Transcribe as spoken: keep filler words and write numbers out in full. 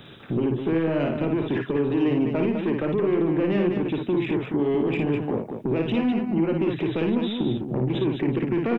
в лице соответствующих подразделений полиции, которые разгоняют протестующих очень легко. Затем Европейский Союз в брюссельской интерпретации